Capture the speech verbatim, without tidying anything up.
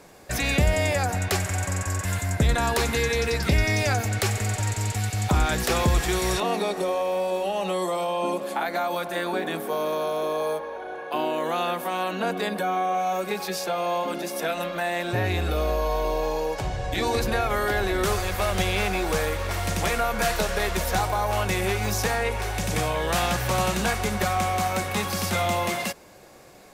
Then I went did it again. I told you long ago on the road, I got what they waiting for. On run from nothing, dog, get your soul. Just tell them, man, lay it low. You was never really rooting for me anyway. When I'm back up at the top, I wanna hear you say, you don't run from nothing, dog, get your soul.